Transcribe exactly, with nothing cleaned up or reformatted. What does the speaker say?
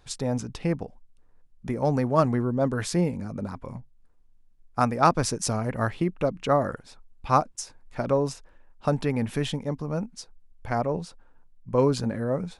stands a table, the only one we remember seeing on the Napo. On the opposite side are heaped up jars, pots, kettles, hunting and fishing implements, paddles, bows and arrows,